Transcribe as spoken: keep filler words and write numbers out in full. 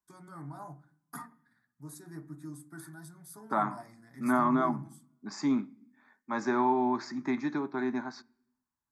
Então, normal, você vê, porque os personagens não são tá. normais, né? Eles não, não. Bônus. Sim, mas eu entendi teu tua linha de raciocínio.